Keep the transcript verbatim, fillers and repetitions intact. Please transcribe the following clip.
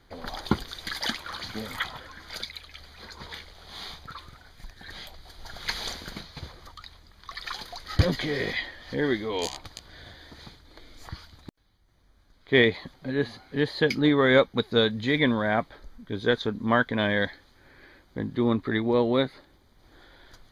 Okay, here we go. Okay, I just I just set Leroy up with the jig and wrap because that's what Mark and I are been doing pretty well with.